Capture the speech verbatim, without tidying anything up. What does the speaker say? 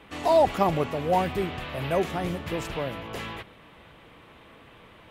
All come with the warranty and no payment till spring.